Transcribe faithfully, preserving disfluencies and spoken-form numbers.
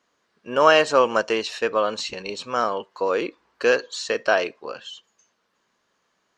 No és el mateix fer valencianisme a Alcoi que Setaigües.